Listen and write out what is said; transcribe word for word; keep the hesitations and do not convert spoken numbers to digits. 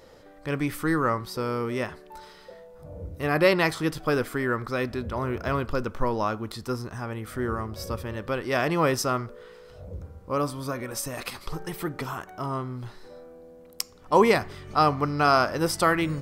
gonna be free roam. So yeah, and I didn't actually get to play the free roam because I did only I only played the prologue, which doesn't have any free roam stuff in it. But yeah, anyways, um, what else was I gonna say? I completely forgot. Um, oh yeah, um, when uh, in the starting